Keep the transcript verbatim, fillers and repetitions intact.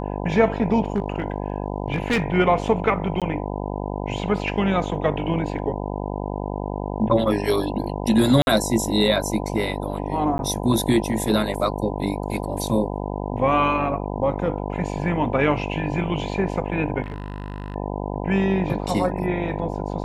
Mais j'ai appris d'autres trucs. J'ai fait de la sauvegarde de données. Je sais pas si tu connais la sauvegarde de données, c'est quoi? Donc, je- le nom est assez, est assez clair. Donc, je, Voilà. je suppose que tu fais dans les backups et, et consorts. Voilà. Backup, précisément. D'ailleurs, j'utilisais le logiciel, il s'appelait NetBackup. Puis, j'ai Ok. travaillé dans cette société.